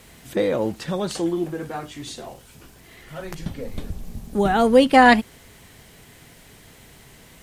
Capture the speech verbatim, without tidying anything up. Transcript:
Fail, tell us a little bit about yourself. How did you get here? Well, we got